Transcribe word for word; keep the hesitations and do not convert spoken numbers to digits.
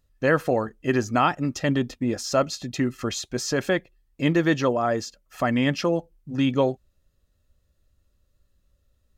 Therefore, it is not intended to be a substitute for specific, individualized financial, legal,